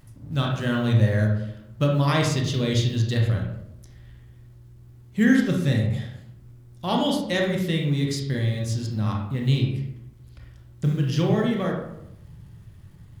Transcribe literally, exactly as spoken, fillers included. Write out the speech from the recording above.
not generally there, but my situation is different. Here's the thing. Almost everything we experience is not unique. The majority of our